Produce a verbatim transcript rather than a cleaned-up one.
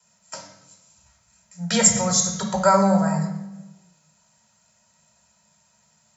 бестолочь ты тупоголовая.